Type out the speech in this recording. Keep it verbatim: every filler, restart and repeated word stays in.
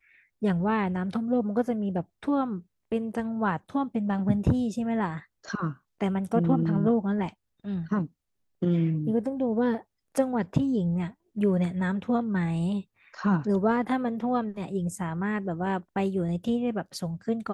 อย่างว่าน้ำท่วมโลกมันก็จะมีแบบท่วมเป็นจังหวัดท่วมเป็นบางพื้นที่ใช่ไหมล่ะค่ะแต่มันก็อืมท่วมทั้งโลกนั่นแหละอืมค่ะอืมนี่ก็ต้องดูว่าจังหวัดที่หญิงเนี่ยอยู่เนี่ยน้ำท่วมไหมหรือค่ะว่าถ้ามันท่วมเนี่ยหญิงสามารถแบบว่าไปอยู่ในที่ที่แบบสูงขึ้นก่อน